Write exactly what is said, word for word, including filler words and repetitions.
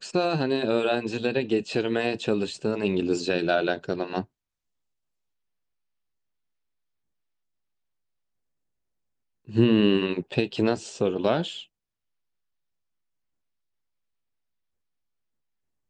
Yoksa hani öğrencilere geçirmeye çalıştığın İngilizce ile alakalı mı? Hmm, peki nasıl sorular?